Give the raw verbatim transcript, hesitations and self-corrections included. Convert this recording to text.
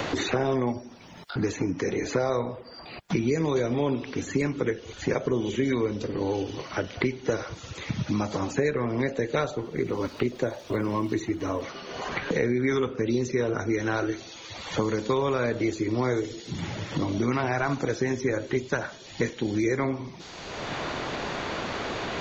sano, desinteresado y lleno de amor que siempre se ha producido entre los artistas matanceros en este caso y los artistas que nos han visitado. He vivido la experiencia de las bienales, sobre todo la del diecinueve, donde una gran presencia de artistas estuvieron